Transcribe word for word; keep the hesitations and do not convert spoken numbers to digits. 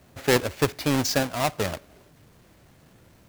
fit a fifteen cent op amp.